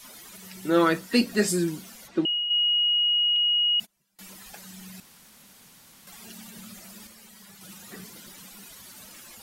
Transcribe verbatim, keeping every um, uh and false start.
No, I think this is the...